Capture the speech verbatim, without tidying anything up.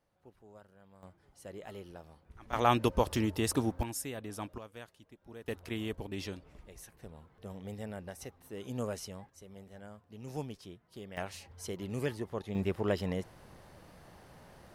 pour pouvoir vraiment c'est-à-dire aller de l'avant. En parlant d'opportunités, est-ce que vous pensez à des emplois verts qui pourraient être créés pour des jeunes? Exactement. Donc maintenant, dans cette innovation, c'est maintenant des nouveaux métiers qui émergent, c'est des nouvelles opportunités pour la jeunesse.